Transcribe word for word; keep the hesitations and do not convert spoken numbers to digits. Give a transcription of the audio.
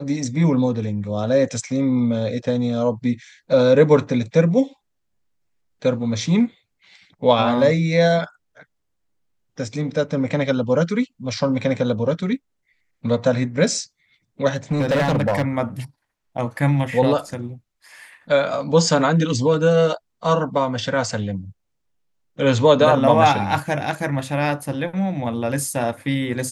دي اس بي والموديلنج، وعليا تسليم آه، ايه تاني يا ربي، آه ريبورت للتربو، تربو ماشين. اه. وعليا تسليم بتاعت الميكانيكال لابوراتوري، مشروع الميكانيكال لابوراتوري اللي هو بتاع الهيت بريس. واحد اتنين انت ليه تلاتة عندك أربعة. كام مادة او كام مشروع والله تسلم؟ آه بص، أنا عندي الأسبوع ده أربع مشاريع أسلمهم. الأسبوع ده ده اللي أربع هو مشاريع. اخر اخر مشاريع تسلمهم ولا لسه في